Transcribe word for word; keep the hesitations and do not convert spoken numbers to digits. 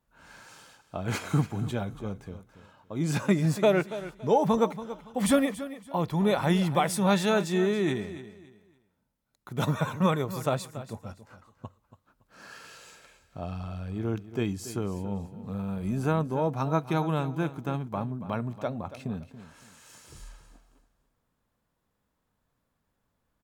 아, 이거 뭔지 알 것 같아요. 어, 인사, 인사를 너무 반갑게. 어, 부장님, 아, 동네, 아이, 말씀하셔야지. 그 다음에 할 말이 없어, 사십 분 동안. 아, 이럴 때 있어요. 아, 인사는 너무 반갑게 하고 나는데, 그 다음에 말문이 딱 막히는.